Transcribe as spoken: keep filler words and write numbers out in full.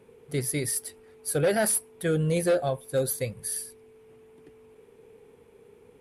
deceased, so let us do neither of those things.